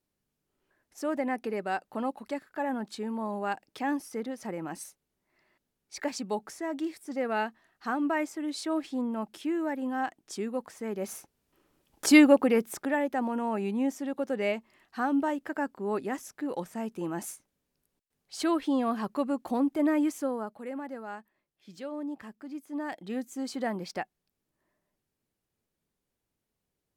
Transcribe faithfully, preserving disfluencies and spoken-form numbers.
そうでなければこの顧客からの注文はキャンセルされます。しかしボクサーギフツでは販売する商品のきゅうわりが中国製です。中国で作られたものを輸入することで販売価格を安く抑えています。商品を運ぶコンテナ輸送はこれまでは非常に確実な流通手段でした。